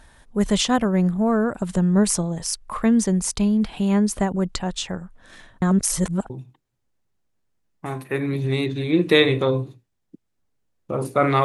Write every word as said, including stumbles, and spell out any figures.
with a shuddering horror of the merciless, crimson-stained hands that would touch her. أحمد حلمي هنيدي مين تاني؟ طب طب استنى